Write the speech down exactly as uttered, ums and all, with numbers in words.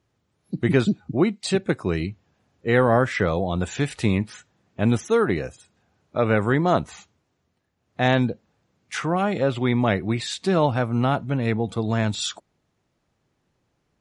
Because we typically air our show on the fifteenth and the thirtieth of every month. And try as we might, we still have not been able to land square.